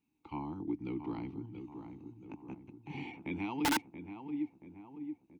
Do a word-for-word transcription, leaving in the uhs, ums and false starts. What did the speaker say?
car with no driver, no driver, no driver. And how will you? And how will you? And how will you? And